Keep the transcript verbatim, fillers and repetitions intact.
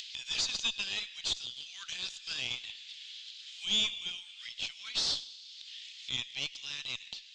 And this is the day which the Lord hath made. We will rejoice and be glad in it.